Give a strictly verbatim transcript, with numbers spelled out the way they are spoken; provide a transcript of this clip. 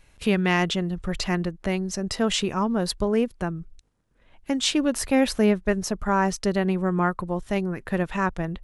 He imagined and pretended things until she almost believed them, and she would scarcely have been surprised at any remarkable thing that could have happened,